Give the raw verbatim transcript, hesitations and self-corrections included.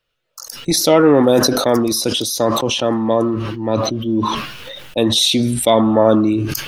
He starred in romantic comedies such as "Santosham Manmadhu" and "Shivamani".